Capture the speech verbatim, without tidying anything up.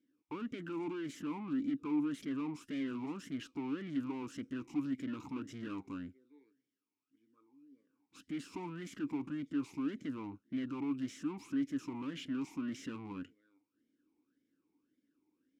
Он переговорил с ним и по увеселом стоялось, и что он являлся противником Ахмадиятой. Спешил виски купить после этого, не дорогой сил встретился наш лёсный лесовой.